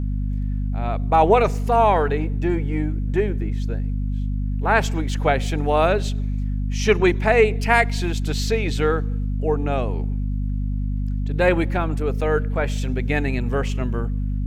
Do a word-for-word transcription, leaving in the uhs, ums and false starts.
Uh, by what authority do you do these things? Last week's question was, should we pay taxes to Caesar or no? Today we come to a third question beginning in verse number